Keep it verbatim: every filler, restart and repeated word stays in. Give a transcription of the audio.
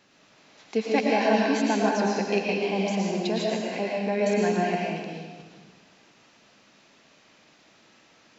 The fact that hungry stomachs with the egg and ham sandwiches that have very smiling happily.